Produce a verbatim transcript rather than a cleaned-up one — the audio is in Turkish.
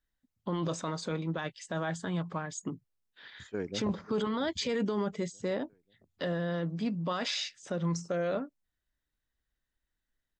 Onu da sana söyleyeyim, belki seversen yaparsın. Söyle. Şimdi fırına çeri domatesi, e, bir baş sarımsağı,